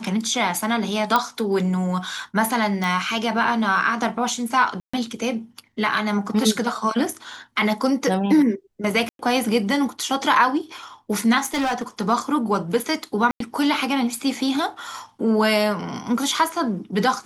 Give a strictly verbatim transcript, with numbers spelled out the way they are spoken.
كانتش سنة اللي هي ضغط وانه مثلا حاجة بقى انا قاعدة اربعة وعشرين ساعة قدام الكتاب. لا انا ما كنتش مم. كده خالص. انا كنت تمام. بذاكر كويس جدا وكنت شاطرة قوي، وفي نفس الوقت كنت بخرج واتبسط وبعمل كل حاجة انا نفسي فيها، وما كنتش حاسة بضغط